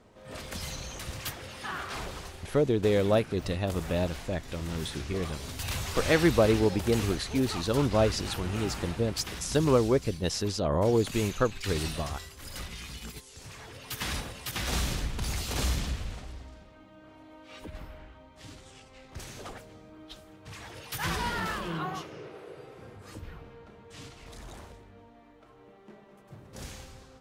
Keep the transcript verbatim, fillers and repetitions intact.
Further, they are likely to have a bad effect on those who hear them. For everybody will begin to excuse his own vices when he is convinced that similar wickednesses are always being perpetrated by.